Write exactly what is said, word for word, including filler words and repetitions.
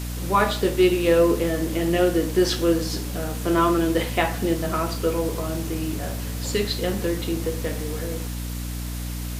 watch the video and, and know that this was a phenomenon that happened in the hospital on the uh, sixth and thirteenth of February.